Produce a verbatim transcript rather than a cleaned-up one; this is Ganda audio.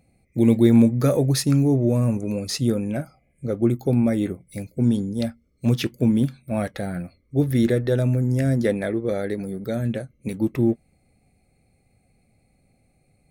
Guno gwe mugga ogusinga obuwanvu mu nsi yonna nga guliko mayiro enkumi nnya mu kikumi mu ataano. Guviira ddala mu nnyanja Nalubaale mu Uganda ne gutuuka